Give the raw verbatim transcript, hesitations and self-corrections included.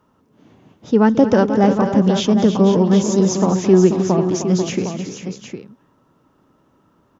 He wanted to apply for permission to go overseas for a few weeks for a business trip